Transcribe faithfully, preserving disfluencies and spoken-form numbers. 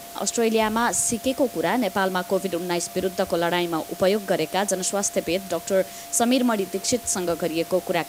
अस्ट्रेलियामा सिकेको कुरा नेपालमा कोभिड उन्नाइस विरुद्धको लडाईँमा उपयोग गरेका जनस्वास्थ्यविद डाक्टर समीर मणि दीक्षितसँग गरिएको कुरा